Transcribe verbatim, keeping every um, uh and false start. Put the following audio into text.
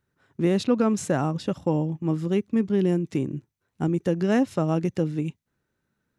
ויש לו גם שיער שחור, מבריק מבריליאנטין. המתאגרף הרג את אבי.